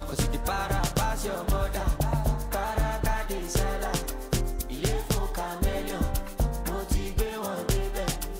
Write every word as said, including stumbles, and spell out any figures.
Cause the para pass your mother. Para cadê,